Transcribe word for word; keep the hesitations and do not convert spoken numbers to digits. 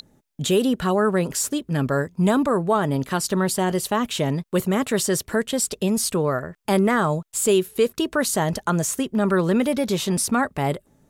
J D Power ranks Sleep Number number one in customer satisfaction with mattresses purchased in-store. And now, save fifty percent on the Sleep Number Limited Edition Smart Bed,